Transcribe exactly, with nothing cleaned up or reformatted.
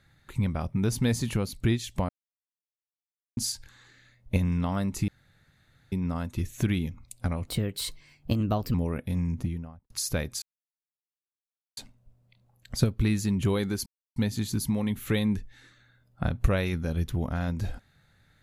talking about. And this message was preached by in nineteen ninety-three at our church in Baltimore in the United States. So please enjoy this message this morning, friend. I pray that it will add